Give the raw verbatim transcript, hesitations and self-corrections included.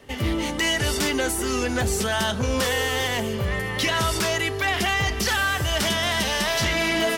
तेरे बिना सूना सा हूँ मैं, क्या मेरी पहचान है?